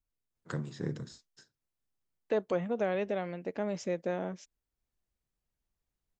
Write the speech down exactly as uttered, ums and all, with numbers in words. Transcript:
camisetas. Te puedes encontrar literalmente camisetas